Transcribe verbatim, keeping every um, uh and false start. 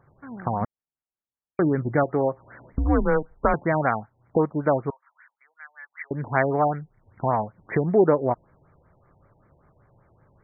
好，会员比较多，因为呢大家啦都知道说，全台湾哦全部的网